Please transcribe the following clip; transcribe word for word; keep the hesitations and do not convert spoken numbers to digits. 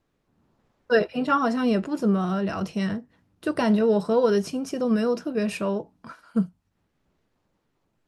对，平常好像也不怎么聊天，就感觉我和我的亲戚都没有特别熟。